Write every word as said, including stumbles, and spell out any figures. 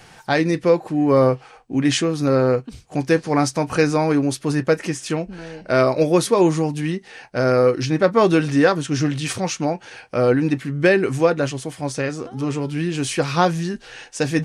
à une époque où euh, où les choses euh, comptaient pour l'instant présent et où on se posait pas de questions. Ouais. Euh, on reçoit aujourd'hui, euh, je n'ai pas peur de le dire parce que je le dis franchement, euh, l'une des plus belles voix de la chanson française oh. d'aujourd'hui. Je suis ravi. Ça fait